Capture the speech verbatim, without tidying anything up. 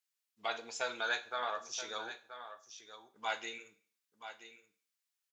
بعد مثلا الملاك بتاع ما يعرفوش يجاوبوا. بعدين بعدين